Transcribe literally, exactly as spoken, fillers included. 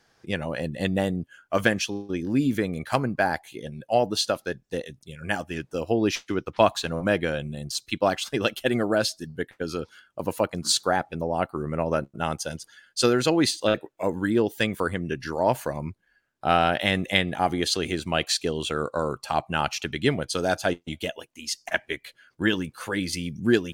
you know, and, and then eventually leaving and coming back and all the stuff that, that you know, now the, the whole issue with the Bucks and Omega and, and people actually like getting arrested because of, of a fucking scrap in the locker room and all that nonsense. So there's always like a real thing for him to draw from. Uh, and, and obviously his mic skills are, are top notch to begin with. So that's how you get like these epic, really crazy, really